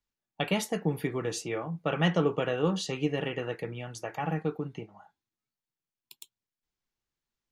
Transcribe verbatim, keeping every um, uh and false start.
Aquesta configuració permet a l'operador seguir darrere de camions de càrrega contínua.